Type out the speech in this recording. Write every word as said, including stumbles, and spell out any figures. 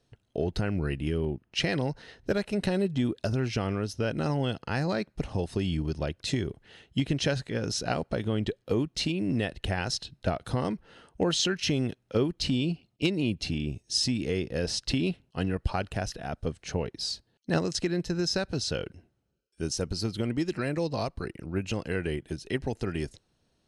old time radio channel that I can kind of do other genres that not only I like, but hopefully you would like too. You can check us out by going to O T netcast dot com or searching O T N E T C A S T on your podcast app of choice. Now let's get into this episode. This episode is going to be the Grand Ole Opry. Original air date is April thirtieth,